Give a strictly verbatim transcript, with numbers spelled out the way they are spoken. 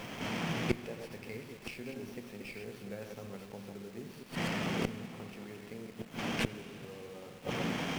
If that is the case, shouldn't the six insurers bear some responsibilities in contributing to uh,